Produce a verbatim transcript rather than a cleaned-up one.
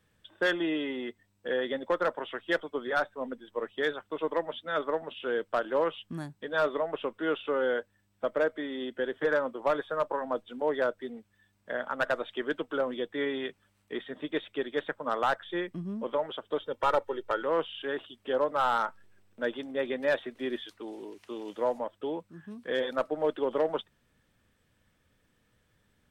θέλει ε, γενικότερα προσοχή αυτό το διάστημα με τις βροχές. Αυτός ο δρόμος είναι ένας δρόμος ε, παλιός, ναι. είναι ένας δρόμος ο οποίος ε, θα πρέπει η περιφέρεια να το βάλει σε ένα προγραμματισμό για την ε, ανακατασκευή του πλέον, γιατί οι συνθήκες οι καιρικές έχουν αλλάξει. Mm-hmm. Ο δρόμος αυτός είναι πάρα πολύ παλιός, έχει καιρό να, να γίνει μια γενναία συντήρηση του, του δρόμου αυτού. Mm-hmm. Ε, να πούμε ότι ο δρόμος